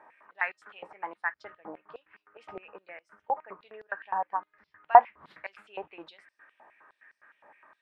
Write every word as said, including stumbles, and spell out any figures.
Rights थे इसे manufacture करने के, इसलिए इंडिया इसको कंटिन्यू रख रहा था। पर एल सी ए तेजस